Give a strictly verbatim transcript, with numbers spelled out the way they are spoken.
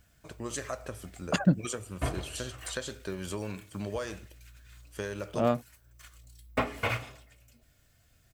التكنولوجيا حتى في التكنولوجيا في في شاشه شاشه التلفزيون، في الموبايل، في اللابتوب. اه